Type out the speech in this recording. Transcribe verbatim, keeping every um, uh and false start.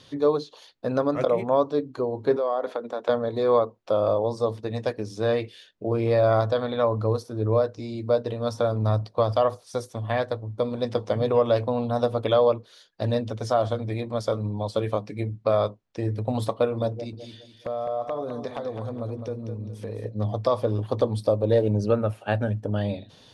تتجوّز، إنّما أنت لو أكيد. ناضج وكده وعارف أنت هتعمل إيه وهتوظّف دنيتك إزاي، وهتعمل إيه لو اتجوّزت دلوقتي بدري مثلًا هتك هتعرف تسيستم حياتك وتكمّل اللي أنت بتعمله والّا هيكون هدفك الأول إن أنت تسعى عشان تجيب مثلًا مصاريف أو تجيب ت تكون مستقر مادي، فأعتقد إن دي حاجة مهمة جدًا في نحطها في الخطط المستقبلية بالنسبة لنا في حياتنا الاجتماعية يعني.